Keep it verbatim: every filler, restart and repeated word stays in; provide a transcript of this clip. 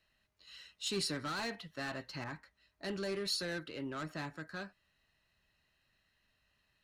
She survived that attack and later served in North Africa,